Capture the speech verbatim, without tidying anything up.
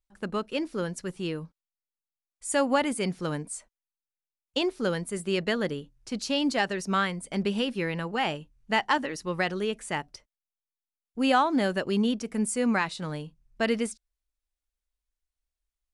the book Influence with you. So what is influence? Influence is the ability to change others' minds and behavior in a way that others will readily accept. We all know that we need to consume rationally, but it is